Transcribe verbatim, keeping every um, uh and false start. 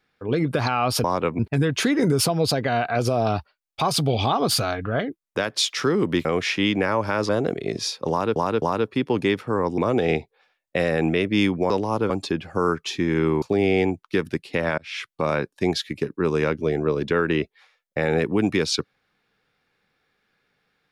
or leave the house. And, Bottom. and they're treating this almost like a as a possible homicide, right? That's true, because she now has enemies. A lot of, lot of, lot of people gave her money, and maybe one, a lot of wanted her to clean, give the cash, but things could get really ugly and really dirty, and it wouldn't be a surprise.